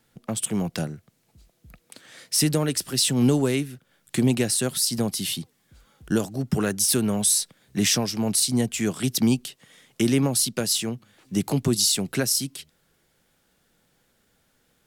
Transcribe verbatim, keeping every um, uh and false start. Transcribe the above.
instrumentale. C'est dans l'expression no wave que Megasurf s'identifie. Leur goût pour la dissonance, les changements de signature rythmique et l'émancipation des compositions classiques